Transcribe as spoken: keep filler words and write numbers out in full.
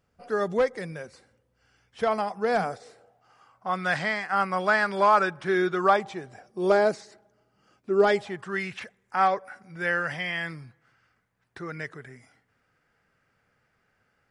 Of wickedness shall not rest on the hand, on the land allotted to the righteous, lest the righteous reach out their hand to iniquity.